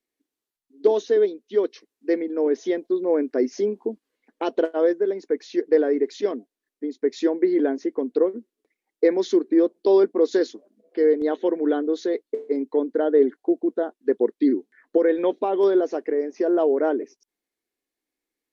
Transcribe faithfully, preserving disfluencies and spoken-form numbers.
doce veintiocho de mil novecientos noventa y cinco, a través de la, inspección, de la Dirección de Inspección, Vigilancia y Control, hemos surtido todo el proceso que venía formulándose en contra del Cúcuta Deportivo por el no pago de las acreencias laborales,